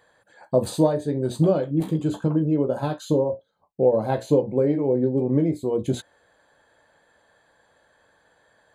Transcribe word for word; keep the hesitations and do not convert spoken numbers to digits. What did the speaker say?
of slicing this nut, you can just come in here with a hacksaw or a hacksaw blade or your little mini saw. Just